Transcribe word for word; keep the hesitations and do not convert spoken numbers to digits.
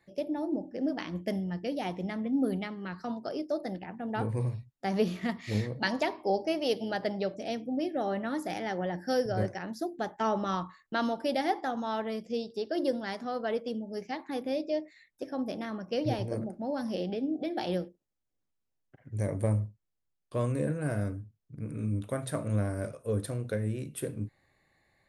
Kết nối một cái mối bạn tình mà kéo dài từ năm đến mười năm mà không có yếu tố tình cảm trong đó. Đúng rồi. Tại vì Đúng rồi. bản chất của cái việc mà tình dục thì em cũng biết rồi, nó sẽ là gọi là khơi gợi Dạ. cảm xúc và tò mò, mà một khi đã hết tò mò rồi thì chỉ có dừng lại thôi và đi tìm một người khác thay thế, chứ chứ không thể nào mà kéo dài Đúng rồi. một mối quan hệ đến đến vậy được. Dạ vâng. Có nghĩa là ừm, quan trọng là ở trong cái chuyện